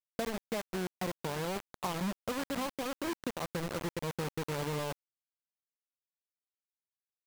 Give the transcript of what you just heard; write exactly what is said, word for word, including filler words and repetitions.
editorial on original sources, because often original sources are a little